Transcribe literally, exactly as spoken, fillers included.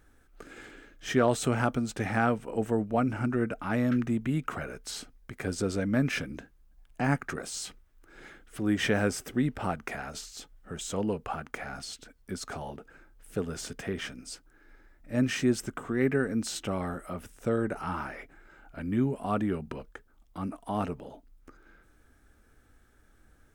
She also happens to have over one hundred I M D B credits because, as I mentioned, actress. Felicia has three podcasts. Her solo podcast is called Felicitations. And she is the creator and star of Third Eye, a new audiobook on Audible.